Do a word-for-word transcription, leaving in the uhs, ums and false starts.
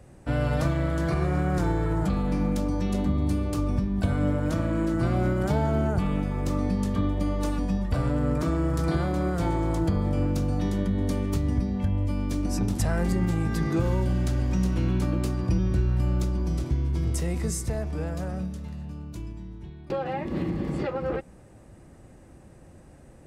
Sometimes you need to go and take a step back.